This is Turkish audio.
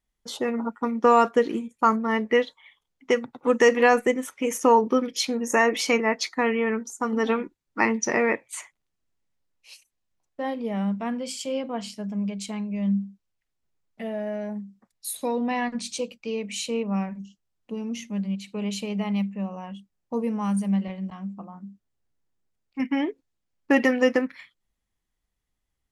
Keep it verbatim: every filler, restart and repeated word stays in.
Çalışıyorum bakalım doğadır, insanlardır. Bir de burada biraz deniz kıyısı olduğum için güzel bir şeyler çıkarıyorum sanırım. Bence evet. Güzel ya. Ben de şeye başladım geçen gün. Ee, solmayan çiçek diye bir şey var. Duymuş muydun hiç? Böyle şeyden yapıyorlar. Hobi malzemelerinden falan. Hı hı. Duydum duydum.